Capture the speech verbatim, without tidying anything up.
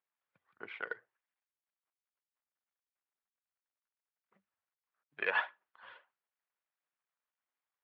For sure. Yeah.